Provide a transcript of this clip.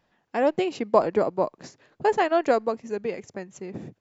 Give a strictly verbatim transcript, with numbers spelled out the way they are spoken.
I don't think she bought Dropbox cause I know Dropbox is a bit expensive